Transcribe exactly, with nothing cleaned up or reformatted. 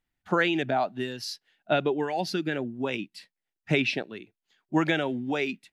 praying about this, uh, but we're also going to wait patiently. We're going to wait